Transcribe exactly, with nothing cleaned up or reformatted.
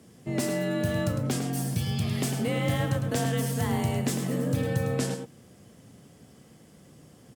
Never thought I'd fly the cool.